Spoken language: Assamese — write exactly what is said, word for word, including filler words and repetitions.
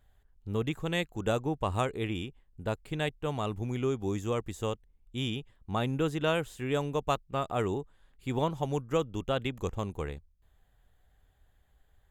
নদীখনে কোডাগু পাহাৰ এৰি দাক্ষিণাত্য মালভূমিলৈ বৈ যোৱাৰ পিছত ই মাণ্ড্য জিলাৰ শ্ৰীৰংগপাটনা আৰু শিৱনসমুদ্ৰত দুটা দ্বীপ গঠন কৰে।